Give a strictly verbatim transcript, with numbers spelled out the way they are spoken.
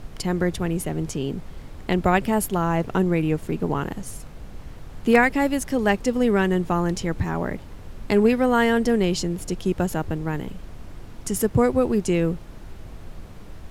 September twenty seventeen, and broadcast live on Radio Free Gowanus. The archive is collectively run and volunteer-powered, and we rely on donations to keep us up and running. To support what we do,